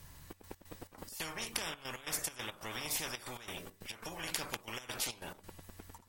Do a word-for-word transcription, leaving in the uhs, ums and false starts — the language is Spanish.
Se ubica al noroeste de la provincia de Hubei, República Popular China.